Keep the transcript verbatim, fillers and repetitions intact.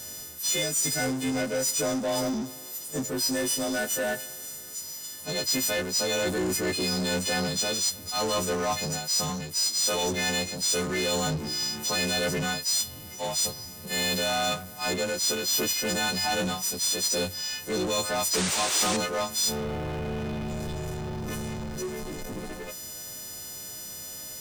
Chance to come do my best trombone impersonation on that track. I got two favorites. I gotta agree with Ricky on Death Damage. I just, I love the rock in that song. It's so organic and so real, and playing that every night's awesome. And uh, I gotta sort of switch between that and Had Enough. It's just a really well-crafted pop song that rocks.